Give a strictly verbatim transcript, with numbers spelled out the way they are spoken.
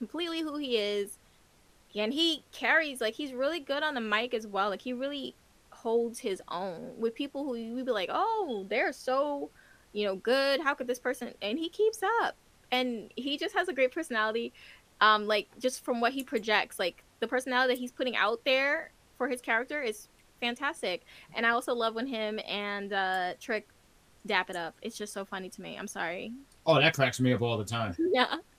completely who he is. And he carries, like, he's really good on the mic as well. Like, he really holds his own with people who you'd be like, oh, they're so, you know, good. How could this person? And he keeps up. And he just has a great personality. Um, like, just from what he projects, like, the personality that he's putting out there for his character is fantastic. And I also love when him and uh, Trick dap it up. It's just so funny to me. I'm sorry. Oh, that cracks me up all the time. Yeah.